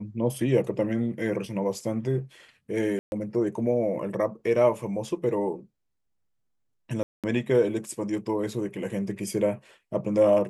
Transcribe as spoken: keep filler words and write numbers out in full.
No, sí, acá también eh, resonó bastante eh, el momento de cómo el rap era famoso, pero en América él expandió todo eso de que la gente quisiera aprender a,